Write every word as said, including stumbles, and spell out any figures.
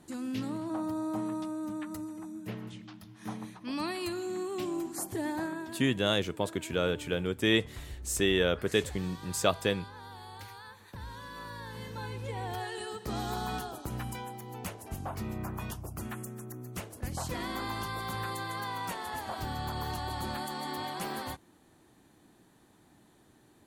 Всю notch, hein, et je pense que tu l'as, tu l'as noté, c'est euh, peut-être une, une certaine